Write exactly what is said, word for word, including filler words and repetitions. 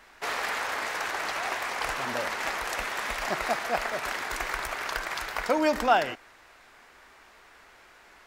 Who will play?